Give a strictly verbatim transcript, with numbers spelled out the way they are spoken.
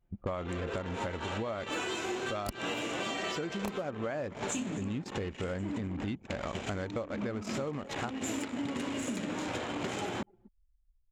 Barbie have done incredible work, but so many people have read the newspaper in, in detail, and I felt like there was so much happening.